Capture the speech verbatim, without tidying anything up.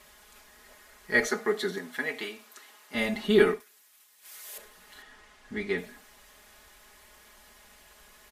x approaches infinity, and here we get